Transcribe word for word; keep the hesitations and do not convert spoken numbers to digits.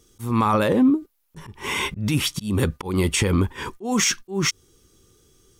V malém? Dychtíme po něčem. Už, už.